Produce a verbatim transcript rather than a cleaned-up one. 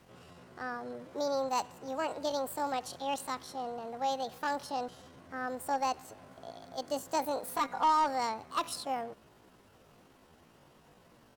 um, meaning that you weren't getting so much air suction and the way they function, um, so that it just doesn't suck all the extra